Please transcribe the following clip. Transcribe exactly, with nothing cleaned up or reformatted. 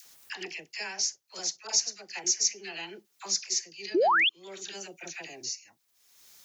En aquest cas, les places vacants s'assignaran als qui seguiren en l'ordre de preferència.